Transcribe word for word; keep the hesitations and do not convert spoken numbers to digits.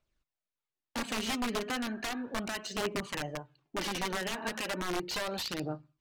Afegiu-hi de tant en tant un raig d'aigua freda, us ajudarà a caramel·litzar la ceba.